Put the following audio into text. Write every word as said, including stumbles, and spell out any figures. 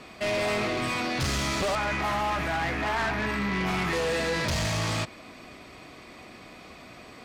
But all I ever needed